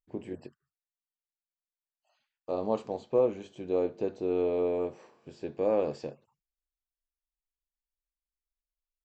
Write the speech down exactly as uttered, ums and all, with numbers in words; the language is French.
Du coup, tu étais. Bah, moi, je pense pas, juste tu devrais peut-être. Euh, je sais pas, c'est-